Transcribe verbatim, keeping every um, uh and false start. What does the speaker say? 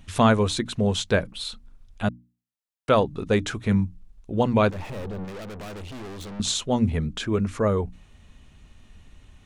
five or six more steps, and felt that they took him one by the head and the other by the heels and swung him to and fro.